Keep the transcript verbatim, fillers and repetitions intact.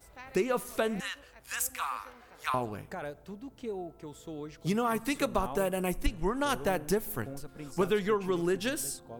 They offended this God, Yahweh. You know, I think about that and I think we're not that different. Whether you're religious